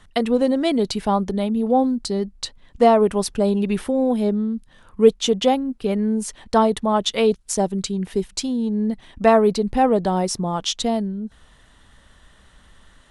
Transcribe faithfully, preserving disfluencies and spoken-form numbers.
and within a minute he found the name he wanted. There it was plainly before him. Richard Jenkins, died March eighth, seventeen fifteen, buried in Paradise March tenth.